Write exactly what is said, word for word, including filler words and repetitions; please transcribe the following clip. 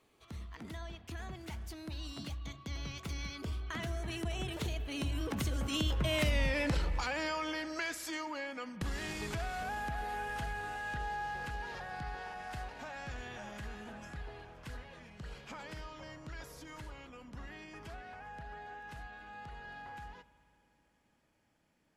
I know you're coming back to me, and I will be waiting here for you till the end. I only miss you when I'm breathing. I only miss you when I'm breathing.